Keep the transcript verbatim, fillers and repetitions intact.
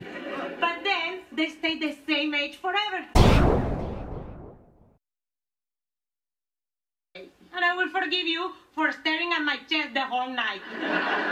But then they stay the same age forever. And I will forgive you for staring at my chest the whole night.